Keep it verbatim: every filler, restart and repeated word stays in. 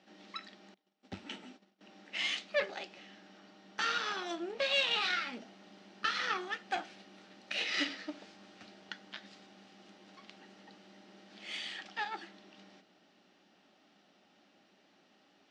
You're like, oh man, oh what the f oh.